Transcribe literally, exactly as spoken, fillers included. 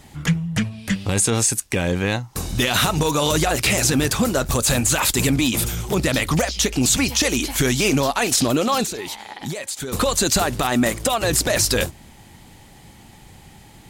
Weißt du, was jetzt geil wäre? Der Hamburger Royal Käse mit hundert Prozent saftigem Beef und der McWrap Chicken Sweet Chili für je nur eins neunundneunzig. Jetzt für kurze Zeit bei McDonald's Beste.